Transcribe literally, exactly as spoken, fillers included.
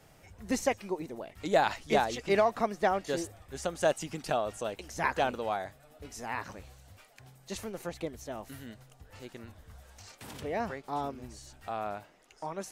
this set can go either way. Yeah, yeah. You can, it all comes down just, to... There's some sets you can tell it's like exactly. down to the wire. Exactly. Just from the first game itself. Mm-hmm. Taking but yeah, um, uh, honestly.